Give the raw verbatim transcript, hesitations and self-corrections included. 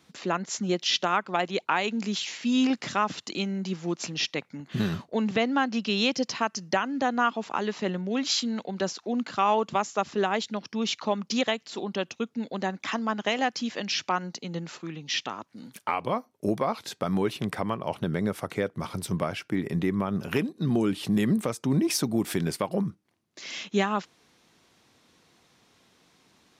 Pflanzen jetzt stark, weil die eigentlich viel Kraft in die Wurzeln stecken. Hm. Und wenn man die gejätet hat, dann danach auf alle Fälle mulchen, um das Unkraut, was da vielleicht noch durchkommt, direkt zu unterdrücken. Und dann kann man relativ entspannt in den Frühling starten. Aber, Obacht, beim Mulchen kann man auch eine Menge verkehrt machen. Zum Beispiel, indem man Rindenmulch nimmt, was du nicht so gut findest. Warum? Ja,